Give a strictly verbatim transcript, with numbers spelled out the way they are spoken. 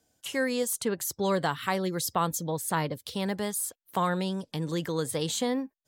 Curious to explore the highly responsible side of cannabis, farming, and legalization?